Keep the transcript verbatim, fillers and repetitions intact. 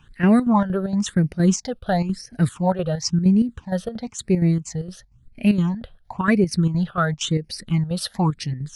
Our wanderings from place to place afforded us many pleasant experiences and quite as many hardships and misfortunes.